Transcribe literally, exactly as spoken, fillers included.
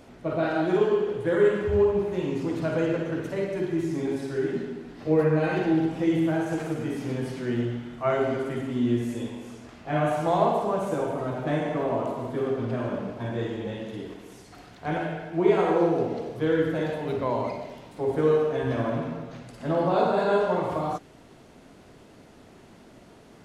But they are little, very important things which have either protected this ministry or enabled key facets of this ministry over the fifty years since. And I smile to myself and I thank God for Philip and Helen and their unique gifts. And we are all very thankful to God for Philip and Helen. And although they don't want to fast